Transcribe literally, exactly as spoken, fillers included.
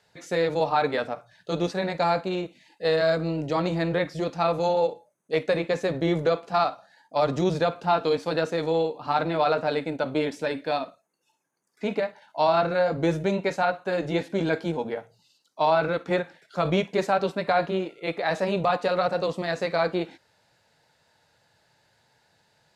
से वो हार गया था। तो दूसरे ने कहा कि जॉनी हेंड्रिक्स जो था वो एक तरीके से बीफ्ड अप था और जूस्ड अप था, तो इस वजह से वो हारने वाला था, लेकिन तब भी इट्स लाइक ठीक है। और बिस्बिंग के साथ जीएसपी लकी हो गया। और फिर खबीब के साथ उसने कहा कि एक ऐसा ही बात चल रहा था, तो उसमें ऐसे कहा कि